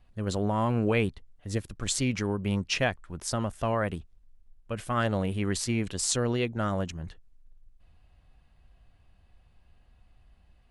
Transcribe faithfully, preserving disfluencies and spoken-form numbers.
There was a long wait, as if the procedure were being checked with some authority, but finally he received a surly acknowledgement.